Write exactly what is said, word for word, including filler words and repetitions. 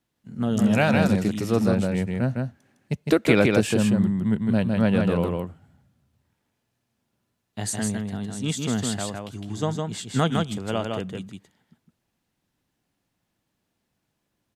Nagyon ránézek itt az adásgépre. Itt tökéletesen megy, megy a dolog. Ezt nem értem, hogy az instrumentsávot kihúzom, és nagyítja vele a többit.